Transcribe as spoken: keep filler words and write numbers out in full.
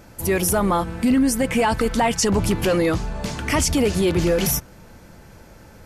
diyoruz ama günümüzde kıyafetler çabuk yıpranıyor. Kaç kere giyebiliyoruz?